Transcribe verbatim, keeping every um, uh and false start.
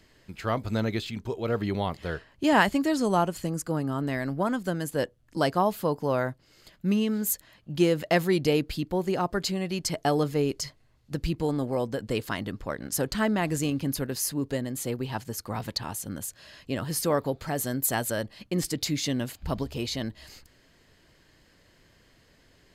Trump, and then I guess you can put whatever you want there. Yeah, I think there's a lot of things going on there. And one of them is that, like all folklore, memes give everyday people the opportunity to elevate the people in the world that they find important. So Time magazine can sort of swoop in and say we have this gravitas and this, you know, historical presence as an institution of publication.